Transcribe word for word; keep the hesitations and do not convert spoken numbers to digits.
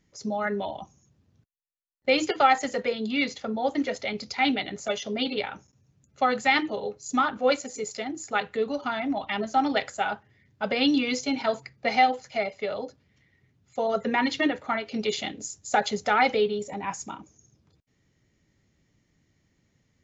more and more. These devices are being used for more than just entertainment and social media. For example, smart voice assistants like Google Home or Amazon Alexa are being used in health, the healthcare field for the management of chronic conditions such as diabetes and asthma.